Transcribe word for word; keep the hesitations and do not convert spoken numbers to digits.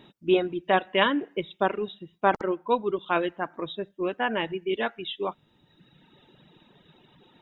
Bien bitartean, esparruz esparruko burujabetza prozesuetan ari dira pisua jotzen.